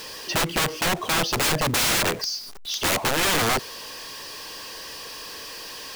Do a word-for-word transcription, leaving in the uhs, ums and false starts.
Take your full course of antibiotics. Stop around.